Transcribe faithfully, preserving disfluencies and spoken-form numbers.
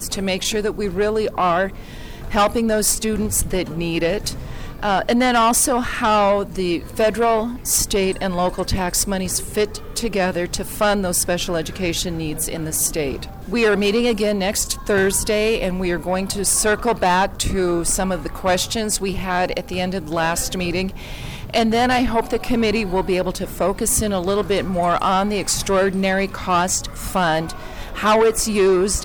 to make sure that we really are helping those students that need it. Uh, and then also how the federal, state, and local tax monies fit together to fund those special education needs in the state. We are meeting again next Thursday, and we are going to circle back to some of the questions we had at the end of the last meeting. And then I hope the committee will be able to focus in a little bit more on the Extraordinary Cost Fund, how it's used,